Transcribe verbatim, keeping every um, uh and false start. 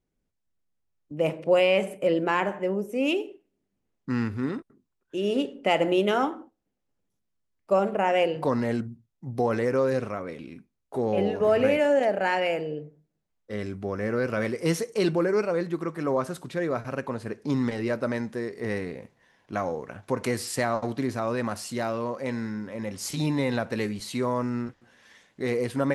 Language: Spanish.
Después el Mar de Debussy. Uh-huh. Y termino con Ravel. Con el bolero de Ravel. Correcto. El bolero de Ravel. El bolero de Ravel. Es el bolero de Ravel, yo creo que lo vas a escuchar y vas a reconocer inmediatamente eh, la obra, porque se ha utilizado demasiado en, en el cine, en la televisión. Eh, es una